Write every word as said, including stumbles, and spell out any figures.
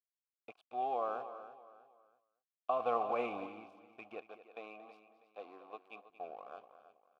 explore other ways to get the things that you're looking for.